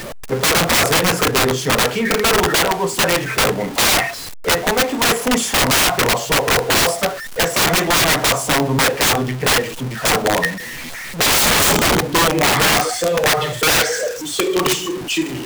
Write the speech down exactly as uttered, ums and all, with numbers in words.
Eu estou fazendo essa do senhor aqui. Em primeiro lugar, eu gostaria de perguntar é, como é que vai funcionar, pela sua proposta, essa regulamentação do mercado de crédito de carbono? Você perguntou uma relação adversa dos setores produtivos